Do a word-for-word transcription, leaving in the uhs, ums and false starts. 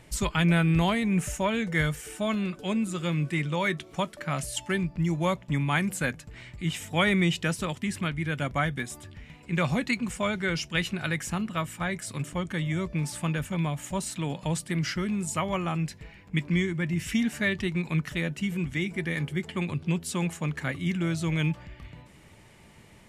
zu einer neuen Folge von unserem Deloitte Podcast Sprint New Work, New Mindset. Ich freue mich, dass du auch diesmal wieder dabei bist. In der heutigen Folge sprechen Alexandra Feix und Volker Jürgens von der Firma Vossloh aus dem schönen Sauerland mit mir über die vielfältigen und kreativen Wege der Entwicklung und Nutzung von K I-Lösungen